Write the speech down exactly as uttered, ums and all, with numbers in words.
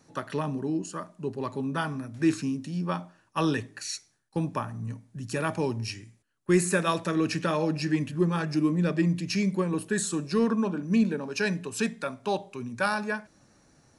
clamorosa dopo la condanna definitiva all'ex compagno di Chiara Poggi. Questa è Ad alta velocità, oggi ventidue maggio duemilaventicinque, nello stesso giorno del millenovecentosettantotto in Italia.